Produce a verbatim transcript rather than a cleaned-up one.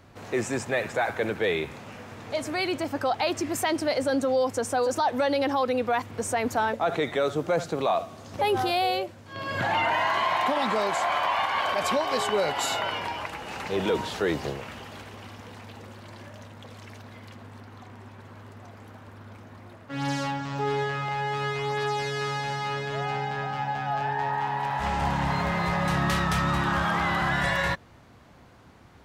is this next act going to be? It's really difficult. eighty percent of it is underwater, so it's like running and holding your breath at the same time. OK, girls, well, best of luck. Thank you. Come on, girls. Let's hope this works. It looks freezing.